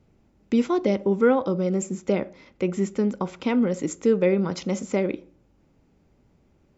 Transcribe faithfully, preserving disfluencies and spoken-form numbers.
Before that overall awareness is there, the existence of cameras is still very much necessary.